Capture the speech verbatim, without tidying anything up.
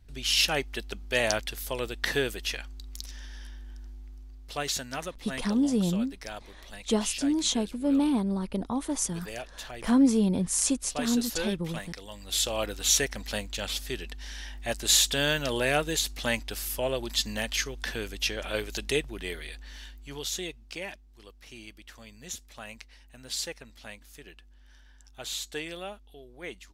be shaped at the bow to follow the curvature. Place another plank he comes in the garboard plank just in the shape of a man, like an officer, comes in and sits Place down to table with it. Place a third plank along the side of the second plank just fitted. At the stern, allow this plank to follow its natural curvature over the deadwood area. You will see a gap will appear between this plank and the second plank fitted. A steeler or wedge